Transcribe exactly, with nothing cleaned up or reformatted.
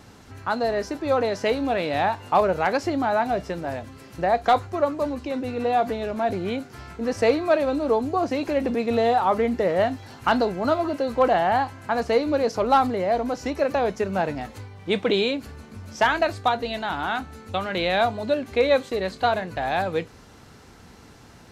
அந்த ரெசிபியோடைய செய்முறையை அவர் ரகசியமாக தாங்க வச்சுருந்தாரு. இந்த கப்பு ரொம்ப முக்கியம் பிகிலு அப்படிங்கிற மாதிரி இந்த செய்முறை வந்து ரொம்ப சீக்ரெட் பிகிலு அப்படின்ட்டு அந்த உணவகத்துக்கு கூட அந்த செய்முறையை சொல்லாமலேயே ரொம்ப சீக்ரெட்டாக வச்சுருந்தாருங்க. இப்படி சாண்டர்ஸ் பார்த்தீங்கன்னா தன்னுடைய முதல் கேஎஃப்சி ரெஸ்டாரண்ட்டை வெட்